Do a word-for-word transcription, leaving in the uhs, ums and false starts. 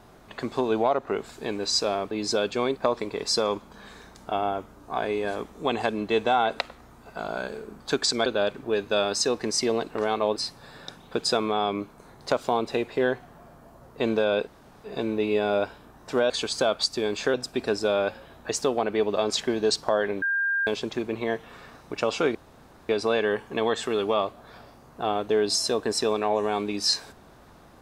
completely waterproof in this uh, these uh, joint Pelican case. So uh, I uh, went ahead and did that. Uh, took some of that with uh, silicone sealant around all this. Put some um, Teflon tape here in the in the uh, thread extra steps to ensure it's because uh, I still want to be able to unscrew this part and extension tube in here, which I'll show you guys later, and it works really well. Uh, there's silicone sealant all around these